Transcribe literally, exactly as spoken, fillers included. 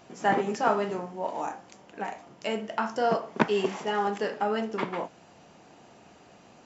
studying so I went to work what like and after As then I wanted I went to work